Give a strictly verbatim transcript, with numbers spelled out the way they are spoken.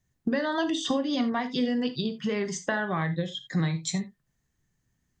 Ben ona bir sorayım. Belki elinde iyi playlist'ler vardır kına için.